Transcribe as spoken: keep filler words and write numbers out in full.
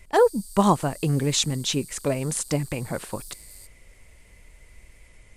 "Oh, bother, Englishman!" she exclaimed, stamping her foot.